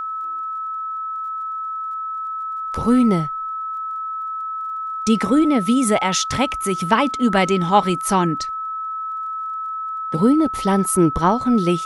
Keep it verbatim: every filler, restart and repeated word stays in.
Grüne. Die grüne Wiese erstreckt sich weit über den Horizont. Grüne Pflanzen brauchen Licht.